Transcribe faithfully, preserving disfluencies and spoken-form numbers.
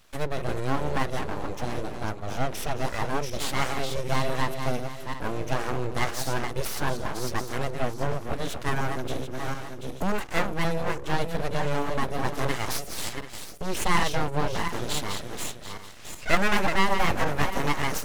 به دنیا اومدم و اونجا بزرگ شده، الان به شهر دیگری رفته و اونجا همون ده سال بیست سال و اون وطن دوم خودش قرار میگیره. اون اولین جایی که به دنیا اومده وطن هستش، این شهر دوم وطن شهر میشه. اما اگه برگردم وطن اصلی